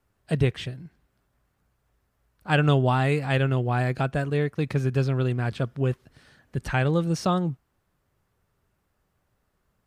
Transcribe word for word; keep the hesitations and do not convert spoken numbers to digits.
addiction. I don't know why. I don't know why I got that lyrically, because it doesn't really match up with the title of the song.